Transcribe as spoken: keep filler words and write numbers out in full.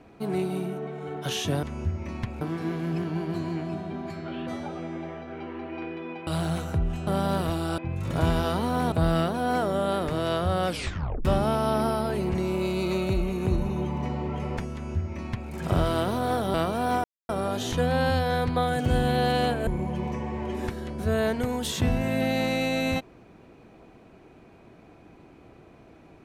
השם השם עלינו ונושיע